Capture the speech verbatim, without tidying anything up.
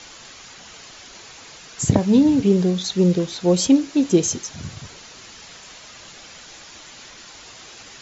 Сравнение Windows, Windows восемь и десять.